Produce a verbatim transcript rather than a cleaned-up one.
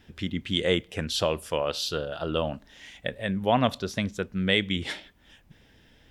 P D P eight can solve for us uh, alone. And, and one of the things that maybe